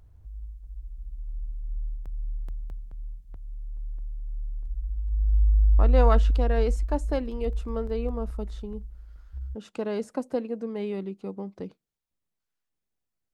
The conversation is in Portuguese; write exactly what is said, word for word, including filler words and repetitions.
Olha, eu acho que era esse castelinho. Eu te mandei uma fotinha. Acho que era esse castelinho do meio ali que eu montei.